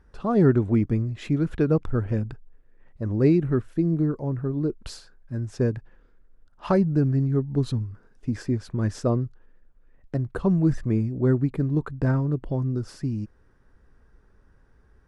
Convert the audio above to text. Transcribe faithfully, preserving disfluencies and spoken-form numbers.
Tired of weeping, she lifted up her head, and laid her finger on her lips, and said, "Hide them in your bosom, Theseus my son, and come with me where we can look down upon the sea."